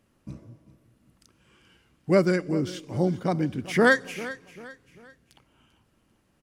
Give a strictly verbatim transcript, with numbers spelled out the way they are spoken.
Whether it was homecoming to church,